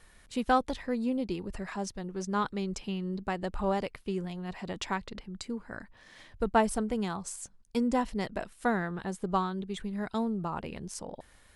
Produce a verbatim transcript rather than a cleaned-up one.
She felt that her unity with her husband was not maintained by the poetic feeling that had attracted him to her, but by something else, indefinite but firm as the bond between her own body and soul.